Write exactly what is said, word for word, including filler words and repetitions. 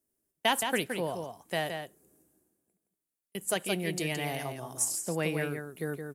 That's, That's pretty, pretty cool, cool that, that it's like it's in like your, in your D N A, D N A almost, almost, the way, the way you're, you're, you're